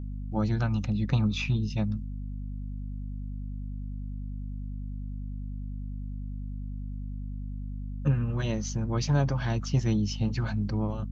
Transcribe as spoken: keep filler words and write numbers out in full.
我就让你感觉更有趣一些呢？嗯，我也是，我现在都还记得以前就很多